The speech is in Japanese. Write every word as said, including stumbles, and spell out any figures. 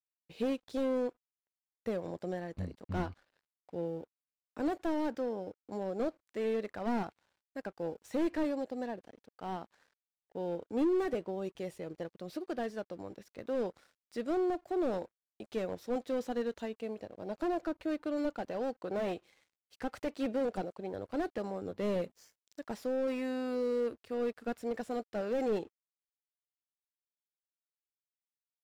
平均点を求められたりとか、うん、こうあなたはどう思うのっていうよりかはなんかこう正解を求められたりとか、こうみんなで合意形成をみたいなこともすごく大事だと思うんですけど、自分の個の意見を尊重される体験みたいなのがなかなか教育の中で多くない比較的文化の国なのかなって思うので、なんかそういう教育が積み重なった上に